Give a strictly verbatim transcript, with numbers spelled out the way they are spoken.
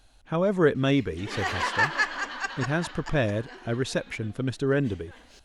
However it may be, said Hester, it has prepared a reception for Mister Enderby.